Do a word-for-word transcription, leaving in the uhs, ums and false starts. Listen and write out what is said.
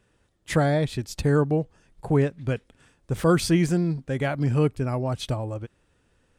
trash. It's terrible. Quit. But the first season, they got me hooked, and I watched all of it.